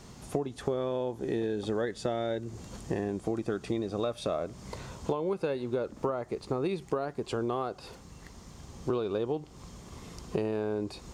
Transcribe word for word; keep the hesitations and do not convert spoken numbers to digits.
forty twelve is the right side and forty thirteen is the left side. Along with that, you've got brackets. Now these brackets are not really labeled, and